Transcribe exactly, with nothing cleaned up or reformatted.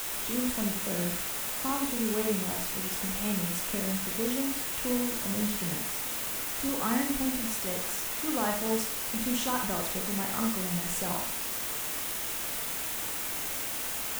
June twenty-third. Calm to be waiting less for his companions carrying provisions, tools, and instruments. Two iron-pointed sticks, two rifles, and two shot belts were for my uncle and myself.